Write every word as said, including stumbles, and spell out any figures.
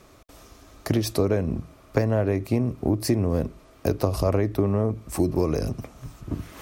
Kristoren penarekin utzi nuen, eta jarraitu nuen futbolean.